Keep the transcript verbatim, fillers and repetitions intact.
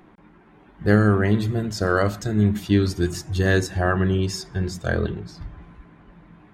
Their arrangements are often infused with jazz harmonies and stylings.